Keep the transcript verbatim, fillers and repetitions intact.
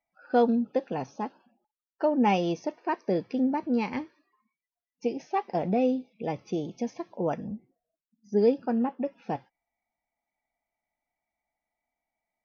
không tức là sắc. Câu này xuất phát từ Kinh Bát Nhã. Chữ sắc ở đây là chỉ cho sắc uẩn dưới con mắt Đức Phật.